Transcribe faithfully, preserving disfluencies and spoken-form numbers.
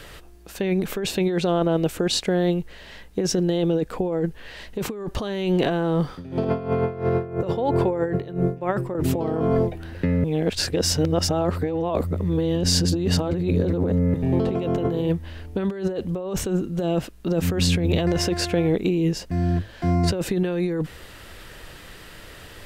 fing first fingers on on the first string is the name of the chord. If we were playing uh, the whole chord in bar chord form, you're just gonna send us out to get the name. Remember that both of the the first string and the sixth string are E's. So if you know your